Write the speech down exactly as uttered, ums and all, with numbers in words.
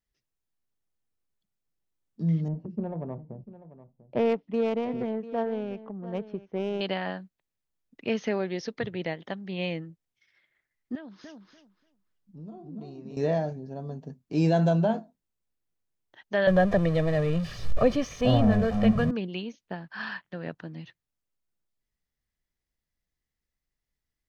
Mm, ese sí no lo conozco. Eh, Frieren es la de como una hechicera, que se volvió súper viral también. No, No, ni, ni idea, sinceramente. ¿Y Dan Dan Dan? Dan Dan Dan también ya me la vi. Oye, sí, no lo tengo en Ah, mi lista. Ah, lo voy a poner.